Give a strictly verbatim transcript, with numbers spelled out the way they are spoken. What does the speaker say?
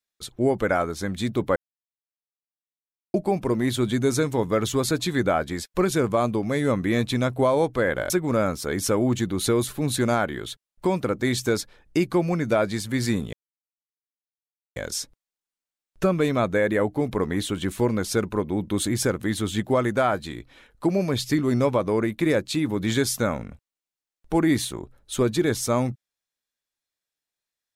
ou operadas em dito país, o compromisso de desenvolver suas atividades, preservando o meio ambiente na qual opera, segurança e saúde dos seus funcionários, contratistas e comunidades vizinhas. Também adere ao compromisso de fornecer produtos e serviços de qualidade, como um estilo inovador e criativo de gestão. Por isso, sua direção